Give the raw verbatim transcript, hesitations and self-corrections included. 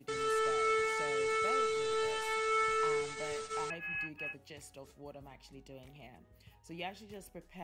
So bear with this, um, but I hope you do get the gist of what I'm actually doing here. So you actually just prepare